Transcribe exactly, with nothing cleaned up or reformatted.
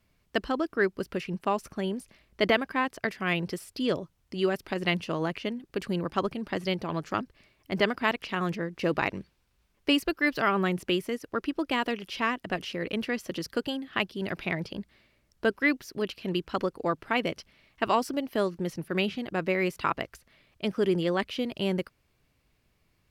The public group was pushing false claims that Democrats are trying to steal the U S presidential election between Republican President Donald Trump and Democratic challenger Joe Biden. Facebook groups are online spaces where people gather to chat about shared interests such as cooking, hiking, or parenting. But groups, which can be public or private, have also been filled with misinformation about various topics, including the election and the